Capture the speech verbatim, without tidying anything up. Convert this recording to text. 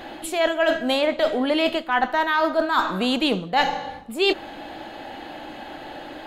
ചെയറുകളും നേരിട്ട് ഉള്ളിലേക്ക് കടത്താനാകുന്ന വീതിയുമുണ്ട്. ജീപ്പ്